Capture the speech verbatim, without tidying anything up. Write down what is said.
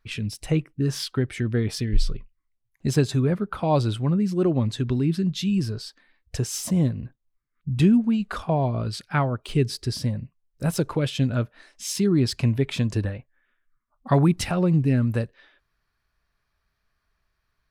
take this scripture very seriously. It says, whoever causes one of these little ones who believes in Jesus to sin, do we cause our kids to sin? That's a question of serious conviction today. Are we telling them that